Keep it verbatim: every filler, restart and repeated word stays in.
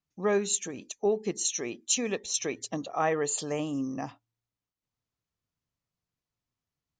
Rose Street, Orchid Street, Tulip Street and Iris Lane.